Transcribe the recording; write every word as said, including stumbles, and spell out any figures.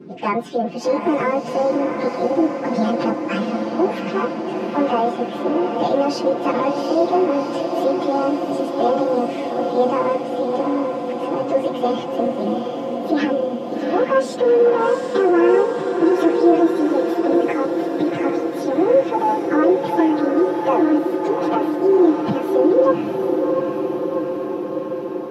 mit ganz vielen verschiedenen Alpsägen gegeben. Und die haben, glaube ich, einfach aufgehört. Und da ist jetzt der Innerschweizer Alpsäge. Und seither ist es der auf jeder Alpsäge zwanzig sechzehn sind. Sie haben die Yogastunde erlernt. Wieso führen Sie jetzt die Tradition von den Alpsägen weiter? Was gibt das Ihnen persönlich?